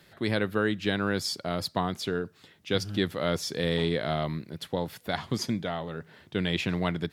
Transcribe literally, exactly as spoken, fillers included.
We had a very generous uh, sponsor just mm-hmm. give us a um, a twelve thousand dollars donation. Wanted to